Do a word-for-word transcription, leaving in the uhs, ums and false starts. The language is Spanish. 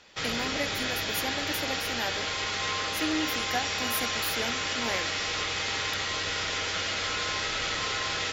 El nombre inespecialmente seleccionado significa consecución nueve.